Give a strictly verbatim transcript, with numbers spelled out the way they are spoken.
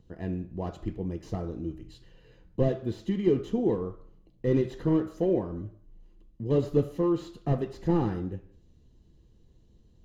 and watch people make silent movies. But the studio tour in its current form was the first of its kind